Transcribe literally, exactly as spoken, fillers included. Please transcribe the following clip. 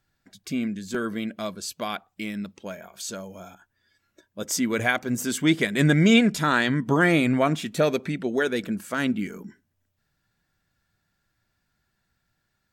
team deserving of a spot in the playoffs. So uh, let's see what happens this weekend. In the meantime, Brain, why don't you tell the people where they can find you?